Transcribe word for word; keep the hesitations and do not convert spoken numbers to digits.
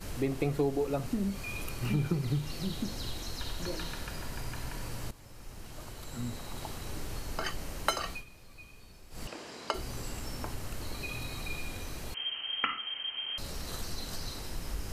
Binting subo lang.